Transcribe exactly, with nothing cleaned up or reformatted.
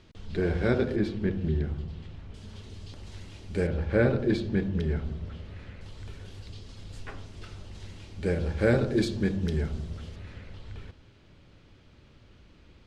Der Herr ist mit mir. Der Herr ist mit mir. Der Herr ist mit mir.